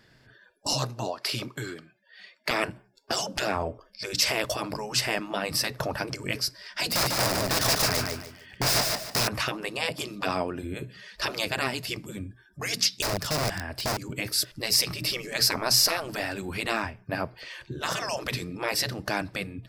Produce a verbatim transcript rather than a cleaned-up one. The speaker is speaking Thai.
พรบอกทีมอื่นการเอากล่าวหรือแชร์ความรู้แชร์ mindset ของทาง ยู เอ็กซ์ ให้ทีมอื่นได้เข้าใจการทำในแง่ inbound หรือทำไงก็ได้ให้ทีมอื่น reach in เข้ามาหาทีม ยู เอ็กซ์ ในสิ่งที่ทีม ยู เอ็กซ์ สามารถสร้าง value ให้ได้นะครับแล้วก็รวมไปถึง mindset ของการเป็น